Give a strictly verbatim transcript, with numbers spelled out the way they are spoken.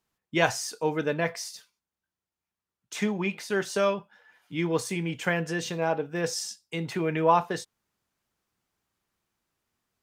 Yes, over the next two weeks or so, you will see me transition out of this into a new office.